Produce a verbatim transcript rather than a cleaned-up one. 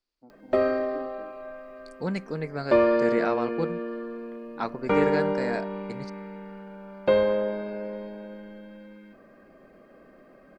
Unik unik banget. Dari awal pun aku pikir kan kayak ini